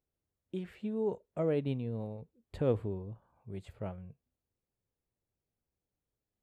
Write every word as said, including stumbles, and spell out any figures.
If you already knew tofu, which from